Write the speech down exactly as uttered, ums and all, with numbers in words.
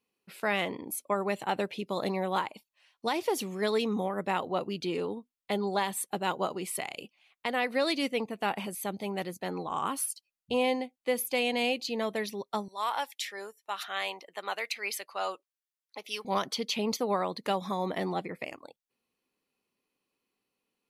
friends or with other people in your life. Life is really more about what we do and less about what we say. And I really do think that that has something that has been lost in this day and age. You know, there's a lot of truth behind the Mother Teresa quote, if you want to change the world, go home and love your family.